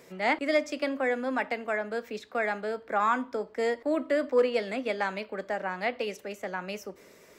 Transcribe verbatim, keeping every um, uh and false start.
இதுல சிக்கன் குழம்பு, மட்டன் குழம்பு, ஃபிஷ் குழம்பு, பிரான் தொக்கு, கூட்டு, பொரியல்னு எல்லாமே கொடுத்துட்றாங்க. டேஸ்ட் வைஸ் எல்லாமே சூப்பர்.